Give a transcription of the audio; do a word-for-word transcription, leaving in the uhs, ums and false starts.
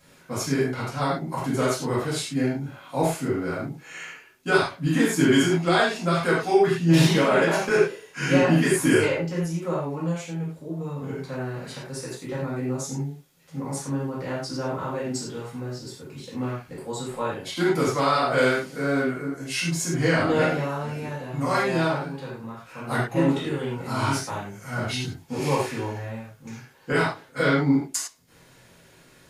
was wir in ein paar Tagen auf den Salzburger Festspielen aufführen werden. Ja, wie geht's dir? Wir sind gleich nach der Probe hier hingereiht. Ja, wie geht's dir? Sehr intensive, wunderschöne Probe und äh, ich habe das jetzt wieder mal genossen, mit dem Ensemble Modern zusammenarbeiten zu dürfen, weil es ist wirklich immer eine große Freude. Stimmt, das war äh, äh, schon ein bisschen her. Neun ne? Jahre her, da Neun haben wir Jahre Mutter gemacht von ah, Helmut Oehring in ah, Wiesbaden. Ah, stimmt. Eine Uraufführung, ja. Ja, ja ähm,